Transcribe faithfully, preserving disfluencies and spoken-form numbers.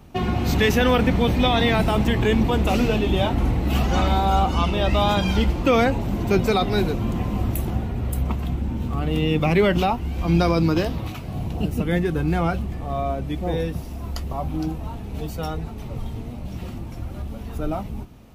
स्टेशनवरती पोहोचलो आणि आता आमची ट्रेन पण चालू झालेली आहे. आम्ही आता निघतोय. चल चल आत नाही आणि भारी वाटला अहमदाबादमध्ये. सगळ्यांचे धन्यवाद. दीपेश, बाबू, निशांत. चला